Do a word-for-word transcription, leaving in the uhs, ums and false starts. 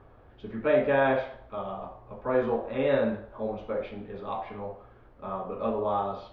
So if you're paying cash, uh, appraisal and home inspection is optional, uh, but otherwise